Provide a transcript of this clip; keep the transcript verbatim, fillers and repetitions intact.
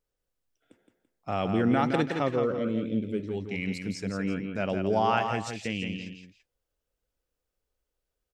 Uh, we're not going to cover any individual games, considering that a lot has changed